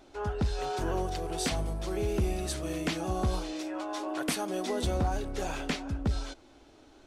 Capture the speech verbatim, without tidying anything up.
Blow through the summer breeze with you. Now tell me, would you like that?